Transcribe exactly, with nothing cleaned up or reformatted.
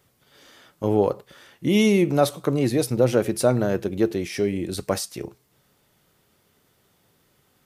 Вот. И, насколько мне известно, даже официально это где-то еще и запостил.